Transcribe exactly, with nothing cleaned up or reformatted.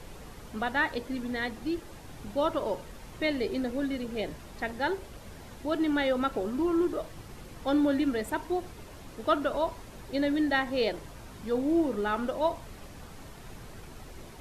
mbaɗa e tribunal ɗi goto o pelle ina holliri hen caggal woni mayo makko luluɗo on mo limre sappo goɗɗo o ina winda hen yo wuur lamɗo o